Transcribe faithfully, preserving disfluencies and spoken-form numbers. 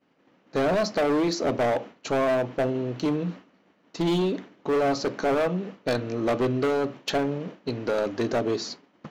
There are stories about Chua Phung Kim, T Kulasekaram and Lavender Chang in the database.